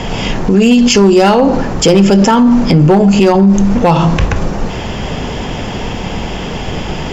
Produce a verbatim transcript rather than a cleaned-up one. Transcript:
Wee Cho Yaw, Jennifer Tham, and Bong Hyung Hwa.